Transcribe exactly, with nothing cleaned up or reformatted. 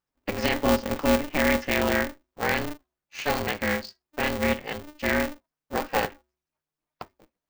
Examples include Harry Taylor, Wren, Shellmakers, Ben Reed, and Jared Roughead.